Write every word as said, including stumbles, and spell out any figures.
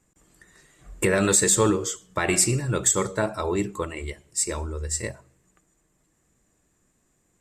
Quedándose solos, Parisina lo exhorta a huir con ella, si aún lo desea.